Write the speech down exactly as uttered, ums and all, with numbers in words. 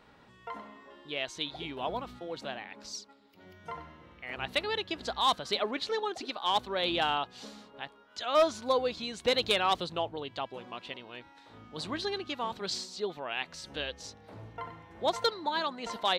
Yeah, see, you. I want to forge that axe. And I think I'm going to give it to Arthur. See, I originally wanted to give Arthur a, uh... that does lower his... Then again, Arthur's not really doubling much anyway. I was originally going to give Arthur a silver axe, but... What's the might on this if I